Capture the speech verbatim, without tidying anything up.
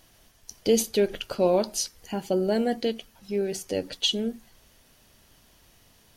District courts have a limited jurisdiction